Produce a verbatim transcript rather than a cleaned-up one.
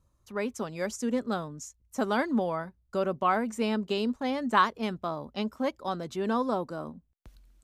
rates on your student loans. To learn more, go to bar exam game plan dot info and click on the Juno logo.